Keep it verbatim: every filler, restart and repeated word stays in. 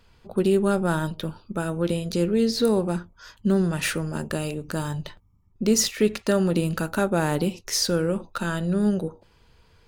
kuribwa abantu baburengyerwa izooba n'omu mashuuma ga Uganda. Disitulikiti omuri nka Kabale, Kisoro, Kanungu